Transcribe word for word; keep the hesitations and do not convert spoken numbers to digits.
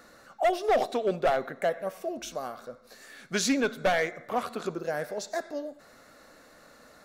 alsnog te ontduiken. Kijk naar Volkswagen. We zien het bij prachtige bedrijven als Apple.